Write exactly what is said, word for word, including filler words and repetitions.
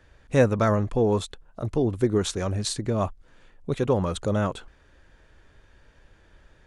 Here the Baron paused, and pulled vigorously on his cigar, which had almost gone out.